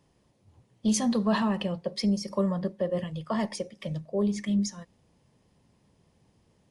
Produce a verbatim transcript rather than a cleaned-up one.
Lisanduv vaheaeg jaotab senise kolmanda õppeveerandi kaheks ja pikendab koolis käimise aega.